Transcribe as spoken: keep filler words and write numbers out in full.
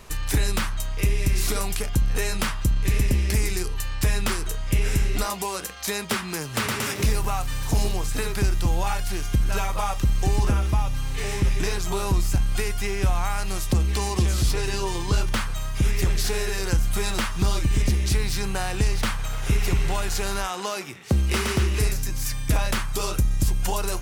Trend, sjónke, rend, píli og tendur, nambore, gentleman. Kebab, hummus, rippert og axis, labab, úr. Lesbos, diti og hanus, torturus, shiri og lip. Tjum shiri að finnast nogi, tjum chishin að lish, tjum boyshin að logi. Í listit, skæri dörr, svo borðið